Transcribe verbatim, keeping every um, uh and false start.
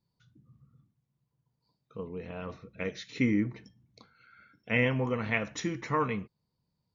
because we have x cubed. And we're going to have two turning